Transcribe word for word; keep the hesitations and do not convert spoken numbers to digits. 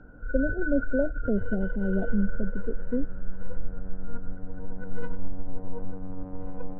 "Some of it must left herself, I reckon," said the gypsy.